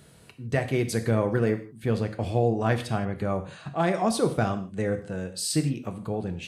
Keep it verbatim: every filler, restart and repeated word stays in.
decades ago, really feels like a whole lifetime ago. I also found there the city of Golden